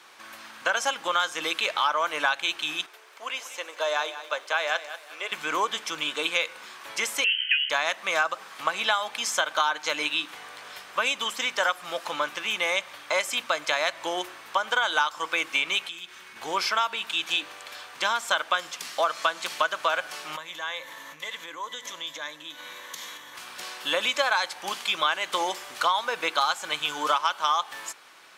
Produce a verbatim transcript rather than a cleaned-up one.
दरअसल गुना जिले के आरोन इलाके की पूरी सिनगयाई पंचायत निर्विरोध चुनी गई है, जिससे पंचायत में अब महिलाओं की सरकार चलेगी। वहीं दूसरी तरफ मुख्यमंत्री ने ऐसी पंचायत को पंद्रह लाख रुपए देने की घोषणा भी की थी, जहां सरपंच और पंच पद पर महिलाएं निर्विरोध चुनी जाएंगी। ललिता राजपूत की माने तो गांव में विकास नहीं हो रहा था,